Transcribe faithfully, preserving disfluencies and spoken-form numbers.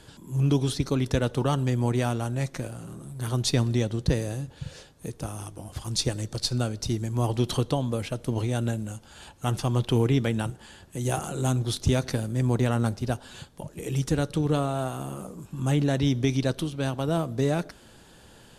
Mundu guztiko literaturan memoria lanek garantzia handia dute, eh? Eta, bon, Frantzian aipatzen da beti Memoire d'Outre-Tombe, Chateaubrianen lan famatu hori, baina ja, lan guztiak memoria lanak dira. Bon, literatura mailari begiratuz behar bada, beak